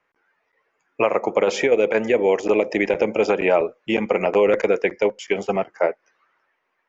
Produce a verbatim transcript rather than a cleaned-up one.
La recuperació depèn llavors de l'activitat empresarial i emprenedora que detecta opcions de mercat.